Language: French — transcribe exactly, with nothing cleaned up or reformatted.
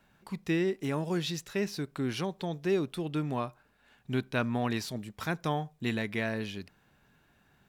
écouter et enregistrer ce que j'entendais autour de moi, notamment les sons du printemps, les lagages